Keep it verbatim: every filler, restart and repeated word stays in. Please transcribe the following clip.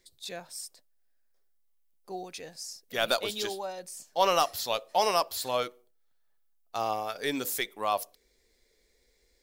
just gorgeous. Yeah, that was in just your words. On an upslope, on an upslope, uh, in the thick rough.